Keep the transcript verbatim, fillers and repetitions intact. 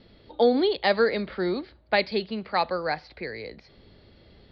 Only ever improve by taking proper rest periods.